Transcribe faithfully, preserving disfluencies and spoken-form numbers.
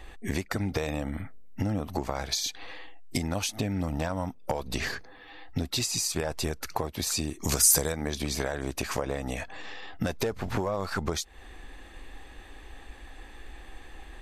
Викам денем, но не отговаряш, и нощем, но нямам отдих. Но ти си святият, който си възцарен между Израилевите хваления. На те поповаваха бащи.